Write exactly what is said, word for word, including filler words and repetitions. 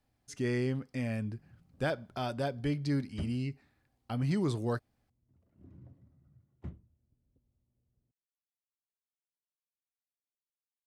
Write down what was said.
this game, and that uh, that big dude Edie, I mean, he was working.